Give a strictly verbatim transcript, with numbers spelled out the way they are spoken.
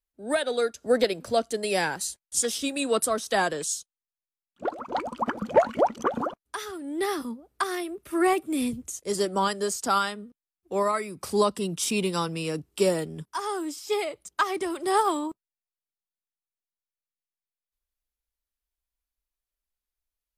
Red alert, we're getting clucked in the ass. Sashimi, what's our status? Oh no, I'm pregnant. Is it mine this time? Or are you clucking cheating on me again? Oh shit, I don't know.